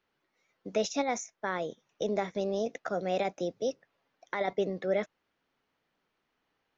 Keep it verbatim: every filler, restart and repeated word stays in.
Deixa l'espai indefinit com era típic a la pintura.